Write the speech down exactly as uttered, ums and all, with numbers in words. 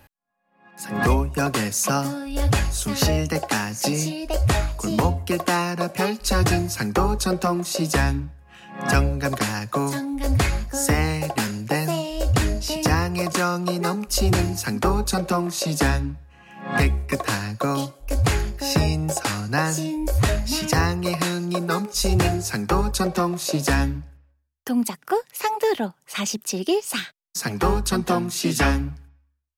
상도역에서 숭실대까지 골목길 따라 펼쳐진 상도 전통시장. 정감 가고 세련된 시장의 정이 넘치는 상도 전통시장. 깨끗하고 신선한 시장의 흥이 넘치는 상도 전통시장. 동작구 상도로 사십칠 길 사 상도 전통시장.